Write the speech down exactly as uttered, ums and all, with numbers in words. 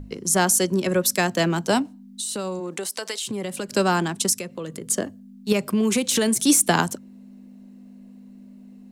zásadní evropská témata jsou dostatečně reflektována v české politice? Jak může členský stát